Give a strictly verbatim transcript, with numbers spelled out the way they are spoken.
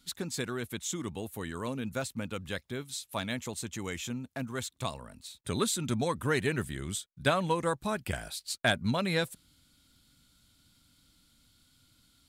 Consider if it's suitable for your own investment objectives, financial situation, and risk tolerance. To listen to more great interviews, download our podcasts at Money F.